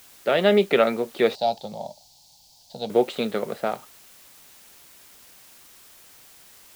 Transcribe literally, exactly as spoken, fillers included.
ダイナミックな動きをした後の、例えばボクシングとかもさ、